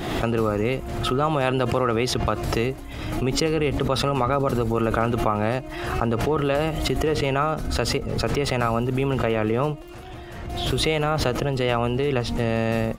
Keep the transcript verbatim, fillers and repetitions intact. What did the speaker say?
வந்துடுவார். சுதாமா இறந்தப்போரோட வயசு பத்து. மிச்சம் இருக்கிற எட்டு பசங்களும் மகாபாரத போரில் கலந்துப்பாங்க. அந்த போரில் சித்திரசேனா சசி சத்யசேனா வந்து பீமன் கையாலையும், சுசேனா சத்ரஞ்சயா வந்து லஸ்